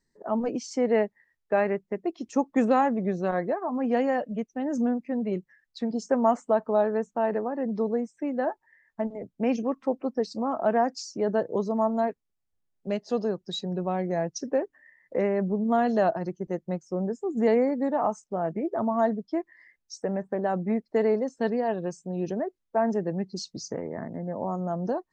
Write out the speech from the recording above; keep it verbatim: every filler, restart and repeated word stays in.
Ama iş yeri Gayrettepe ki çok güzel bir güzergah ama yaya gitmeniz mümkün değil. Çünkü işte Maslak var vesaire var. Yani dolayısıyla hani mecbur toplu taşıma araç ya da o zamanlar metro da yoktu, şimdi var gerçi de. E, bunlarla hareket etmek zorundasınız. Yayaya göre asla değil ama halbuki işte mesela Büyükdere ile Sarıyer arasını yürümek bence de müthiş bir şey yani. Yani o anlamda